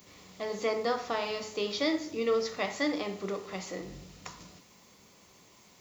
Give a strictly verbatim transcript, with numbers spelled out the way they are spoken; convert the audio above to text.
Alexandra Fire Stations Eunos Crescent and Buroh Crescent